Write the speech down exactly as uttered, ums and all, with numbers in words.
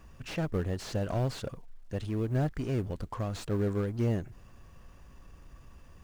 But Shepard had said also that he would not be able to cross the river again.